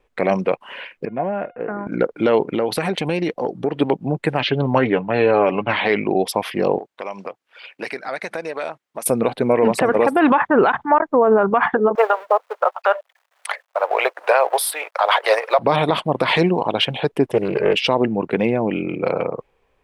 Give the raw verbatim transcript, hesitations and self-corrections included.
الكلام ده. انما اه. ل- لو لو ساحل شمالي أو برضه ب- ممكن عشان الميه الميه لونها حلو وصافيه والكلام ده. لكن اماكن تانية بقى مثلا رحت مره انت مثلا راس. بتحب البحر الاحمر ولا البحر الابيض المتوسط اكتر؟ انا بقول لك ده بصي على ح- يعني لا، البحر الاحمر ده حلو علشان حته ال- الشعب المرجانيه